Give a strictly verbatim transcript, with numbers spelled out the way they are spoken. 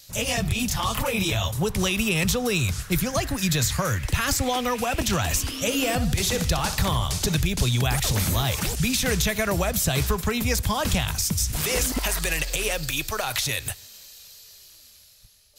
A M B Talk Radio with Lady Angeline. If you like what you just heard, pass along our web address, a m bishop dot com, to the people you actually like. Be sure to check out our website for previous podcasts. This has been an A M B production.